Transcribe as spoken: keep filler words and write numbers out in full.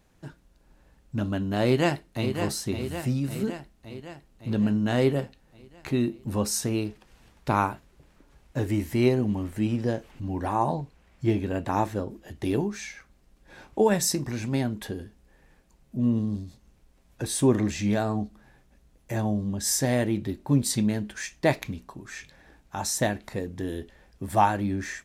na maneira em que você vive, na maneira que você está a viver uma vida moral e agradável a Deus? Ou é simplesmente um, a sua religião é uma série de conhecimentos técnicos acerca de vários